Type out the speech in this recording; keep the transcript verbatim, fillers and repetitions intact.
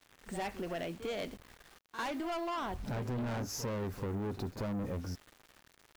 exactly what I did. I do a lot. I did not say for you to tell me exactly.